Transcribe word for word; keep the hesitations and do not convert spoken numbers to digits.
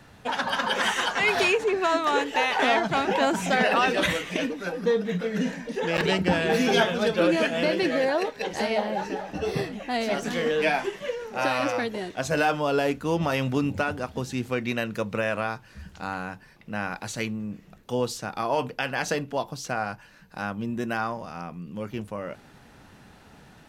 I'm Casey Belmonte. I'm from Philstar Auto. Baby girl. Baby girl. Baby girl? Ayan. Ayan. Yeah. Uh, Assalamualaikum, mayong buntag. Ako si Ferdinand Cabrera. Uh, na-assign ko sa... Uh, oh, na-assign po ako sa uh, Mindanao. Um, working for...